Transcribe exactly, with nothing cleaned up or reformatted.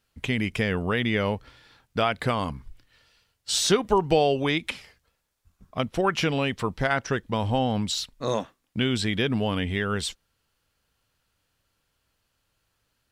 K D K radio dot com. Super Bowl week. Unfortunately for Patrick Mahomes, oh. news he didn't want to hear is